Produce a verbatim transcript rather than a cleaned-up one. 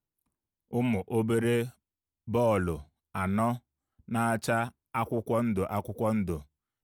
ụmụ obere bọọlụ anọ na-acha akwụkwọ ndụ akwụkwọ ndụ